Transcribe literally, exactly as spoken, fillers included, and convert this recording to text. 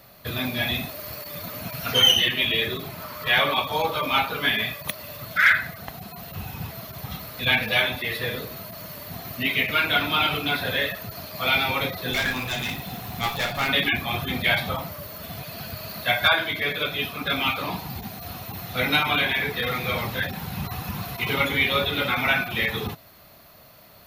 కానీ అటువంటిది ఏమీ లేదు. కేవలం అపోహతో మాత్రమే ఇలాంటి దాడులు చేశారు. మీకు ఎటువంటి అనుమానాలు ఉన్నా సరే ఫలానా వాడికి చెల్లని ఉందని మాకు చెప్పండి, మేము కౌన్సిలింగ్ చేస్తాం. చట్టాన్ని మీ చేతిలో తీసుకుంటే మాత్రం పరిణామాలు అనేవి తీవ్రంగా ఉంటాయి. ఇటువంటివి ఈ రోజుల్లో నమ్మడానికి లేదు.